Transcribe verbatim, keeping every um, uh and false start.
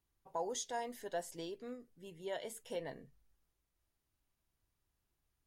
Baustein für das Leben, wie wir es kennen.